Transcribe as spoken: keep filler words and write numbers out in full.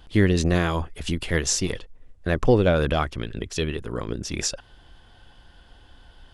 Here it is now, if you care to see it. And I pulled it out of the document and exhibited the Roman Zisa.